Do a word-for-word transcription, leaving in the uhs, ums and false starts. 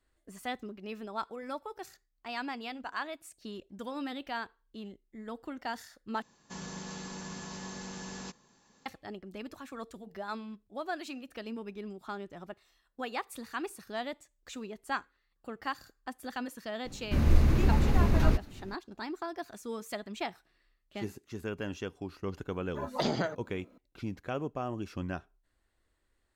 זה סרט מגניב ונורא, הוא לא כל כך היה מעניין בארץ, כי דרום אמריקה היא לא כל כך... אני גם די בטוחה שהוא לא תורגם, רוב האנשים נתקלים בו בגיל מאוחר יותר, אבל הוא היה הצלחה מסחררת כשהוא יצא, כל כך הצלחה מסחררת ש... שנה, שנתיים אחר כך עשו סרט המשך. כשסרט ההמשך הוא שלושת הקבלרוס. אוקיי, כשנתקל בו פעם ראשונה,